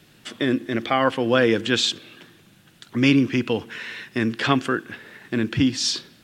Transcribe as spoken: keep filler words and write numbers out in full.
in, in a powerful way of just meeting people in comfort and in peace.